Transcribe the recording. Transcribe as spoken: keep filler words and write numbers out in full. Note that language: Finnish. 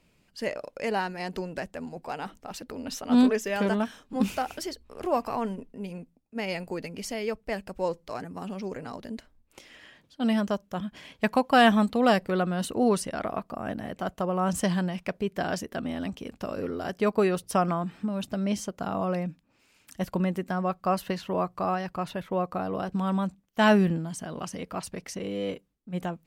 se elää meidän tunteiden mukana. Taas se tunnesana tuli mm, sieltä. Kyllä. Mutta siis ruoka on niin meidän kuitenkin, se ei ole pelkkä polttoaine, vaan se on suuri nautinto. Se on ihan totta. Ja koko ajanhan tulee kyllä myös uusia raaka-aineita. Että tavallaan sehän ehkä pitää sitä mielenkiintoa yllä. Että joku just sanoo, muista missä tämä oli, että kun mietitään vaikka kasvisruokaa ja kasvisruokailua, että maailma on täynnä sellaisia kasviksia, mitä